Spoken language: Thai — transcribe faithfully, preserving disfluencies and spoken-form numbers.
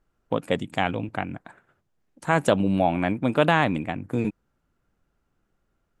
กฎกติการ่วมกันอะถ้าจากมุมมองนั้นมันก็ได้เหมือนกันคือ